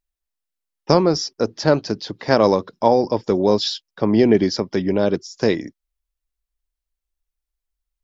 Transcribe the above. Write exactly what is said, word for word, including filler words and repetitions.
Thomas attempted to catalogue all of the Welsh communities of the United States.